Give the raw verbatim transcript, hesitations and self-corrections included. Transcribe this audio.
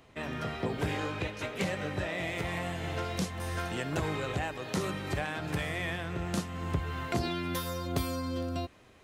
But we'll get together then. You know we'll have a good time then.